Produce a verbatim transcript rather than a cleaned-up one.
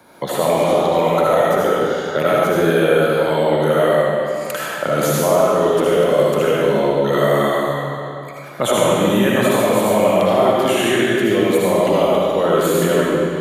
Osamotného charaktere, charaktere ovoga stvari koju treba, treba ovoga, znači, jednostavno samo napraviti, širiti, odnosno gledati koje je smjer